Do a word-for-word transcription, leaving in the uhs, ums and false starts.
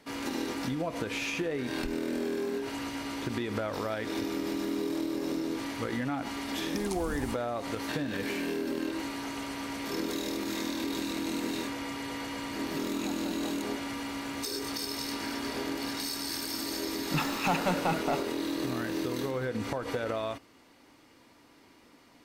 you want the shape to be about right, but you're not too worried about the finish. All right, so we'll go ahead and part that off.